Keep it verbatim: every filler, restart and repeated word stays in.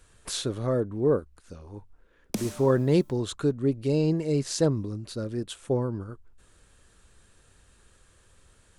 of hard work, though, before Naples could regain a semblance of its former